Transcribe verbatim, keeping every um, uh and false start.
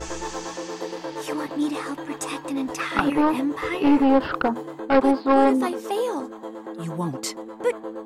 You want me to help protect an entire empire? What if I fail? You won't. But